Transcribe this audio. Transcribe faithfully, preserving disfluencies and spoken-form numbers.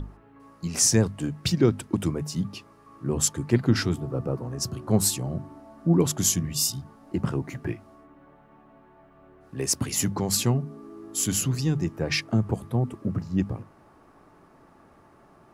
Il sert de pilote automatique lorsque quelque chose ne va pas dans l'esprit conscient ou lorsque celui-ci est préoccupé. L'esprit subconscient se souvient des tâches importantes oubliées par